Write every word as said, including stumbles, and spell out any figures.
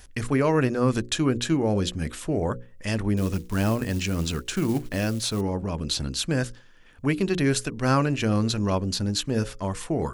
If we already know that two and two always make four, and we know that Brown and Jones are two, and so are Robinson and Smith, we can deduce that Brown and Jones and Robinson and Smith are four.